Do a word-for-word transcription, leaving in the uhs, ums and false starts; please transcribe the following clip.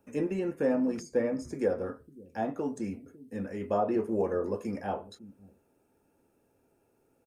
Indian family stands together, ankle deep in a body of water looking out.